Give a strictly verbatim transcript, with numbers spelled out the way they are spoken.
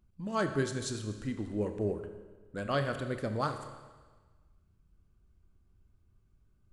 My business is with people who are bored, and I have to make them laugh.